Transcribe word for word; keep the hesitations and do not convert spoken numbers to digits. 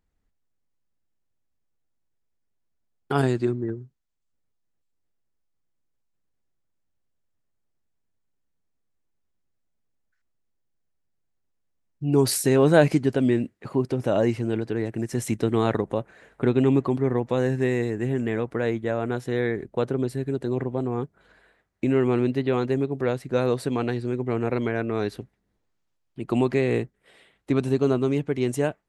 Ay, Dios mío. No sé, vos sabés que yo también justo estaba diciendo el otro día que necesito nueva ropa. Creo que no me compro ropa desde, desde enero, por ahí ya van a ser cuatro meses que no tengo ropa nueva. Y normalmente yo antes me compraba así cada dos semanas y eso me compraba una remera nueva, eso. Y como que, tipo, te estoy contando mi experiencia